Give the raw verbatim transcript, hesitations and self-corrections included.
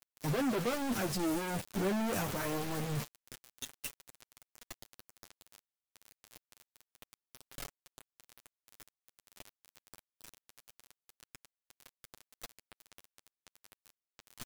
daban-daban a jere wani a bayan wani.